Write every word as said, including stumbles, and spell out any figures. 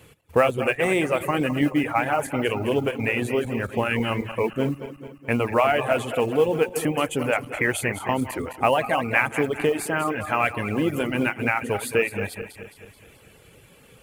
Whereas with the A's, I find the new beat hi-hats can get a little bit nasally when you're playing them open, and the ride has just a little bit too much of that piercing hum to it. I like how natural the K's sound and how I can leave them in that natural state.